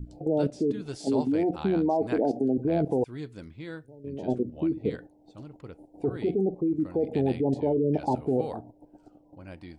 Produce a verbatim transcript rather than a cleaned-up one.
Let's do the sulfate ions next. I have three of them here and just one here. So I'm going to put a three in front of the N A two S O four. When I do